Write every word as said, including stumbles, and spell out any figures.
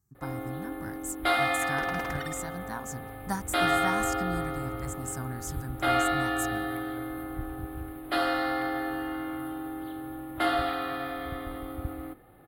by the numbers. Let's start with thirty-seven thousand. That's the vast community of business owners who've embraced NetSuite.